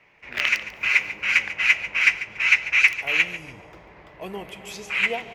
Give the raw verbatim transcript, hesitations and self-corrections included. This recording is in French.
Ah oui. Oh non, tu, tu sais ce qu'il y a?